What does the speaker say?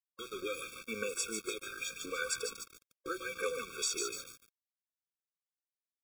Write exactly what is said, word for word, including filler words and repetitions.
On the way, he met three beggars who asked him, "Where are you going, Vasily?"